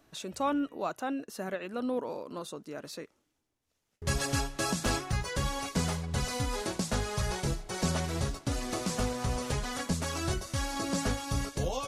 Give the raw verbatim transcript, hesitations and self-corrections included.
Washington waa tan Sahre Ciidla Nuur oo noo soo diyaarisay.